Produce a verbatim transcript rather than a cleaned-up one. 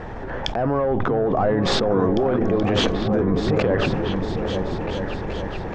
emerald, gold, iron, silver, wood. It would just, the pickaxe